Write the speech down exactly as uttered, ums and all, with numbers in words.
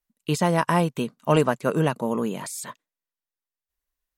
Isä ja äiti olivat jo yläkouluiässä.